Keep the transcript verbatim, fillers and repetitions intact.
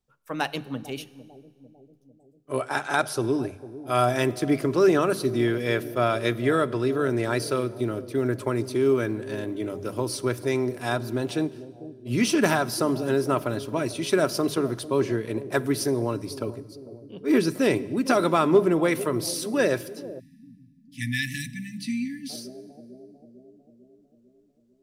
from that implementation. Oh, absolutely. Uh, and to be completely honest with you, if uh, if you're a believer in the I S O, you know, two twenty-two and and you know the whole Swift thing Abs mentioned, you should have some, and it's not financial advice, you should have some sort of exposure in every single one of these tokens. But here's the thing: we talk about moving away from Swift. Can that happen in two years?